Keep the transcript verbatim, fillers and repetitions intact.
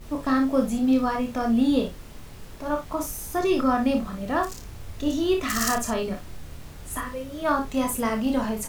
त्यो कामको जिम्मेवारी त लिए, तर कसरी गर्ने भनेर केही थाहा छैन। साह्रै अत्यास लागिरहेछ।